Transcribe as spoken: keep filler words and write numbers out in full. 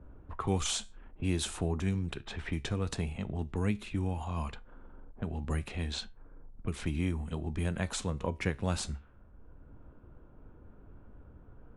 Of course, he is foredoomed to futility. It will break your heart. It will break his. But for you, it will be an excellent object lesson.